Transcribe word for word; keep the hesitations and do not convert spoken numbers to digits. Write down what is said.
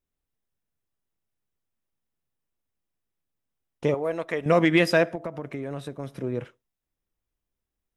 Qué bueno que no viví esa época porque yo no sé construir.